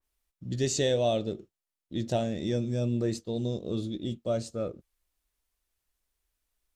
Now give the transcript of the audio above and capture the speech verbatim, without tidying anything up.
Bir de şey vardı. Bir tane yan- yanında işte onu özgü ilk başta